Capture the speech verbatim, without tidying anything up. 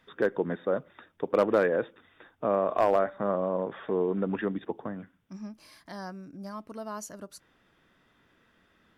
komise, to pravda jest, ale nemůžeme být spokojeni. Měla podle vás Evropská